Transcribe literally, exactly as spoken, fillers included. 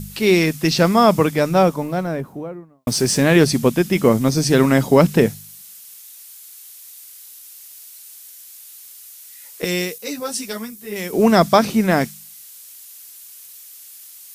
Que te llamaba porque andaba con ganas de jugar unos escenarios hipotéticos. No sé si alguna vez jugaste. Eh, es básicamente una página